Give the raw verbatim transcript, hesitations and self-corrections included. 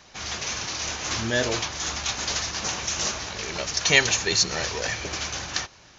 metal. I don't know if the camera's facing the right way.